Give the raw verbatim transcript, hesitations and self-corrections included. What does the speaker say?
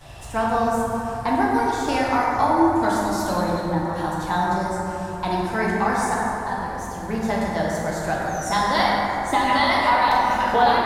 struggles, and we're going to share our own personal stories of mental health challenges and encourage ourselves and others to reach out to those who are struggling. Sound good? Sound good? All right. Well,